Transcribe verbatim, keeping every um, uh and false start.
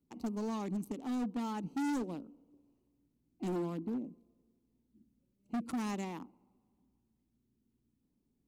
to the Lord. He said, "Oh, God, heal her." And the Lord did. He cried out.